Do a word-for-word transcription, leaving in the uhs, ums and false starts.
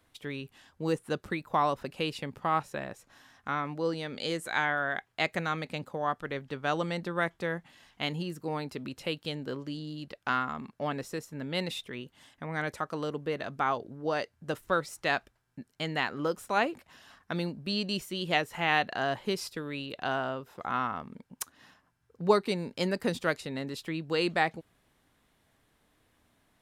with the pre-qualification process. Um, William is our Economic and Cooperative Development Director, and he's going to be taking the lead um, on assisting the ministry. And we're going to talk a little bit about what the first step in that looks like. I mean, B E D C has had a history of um, working in the construction industry way back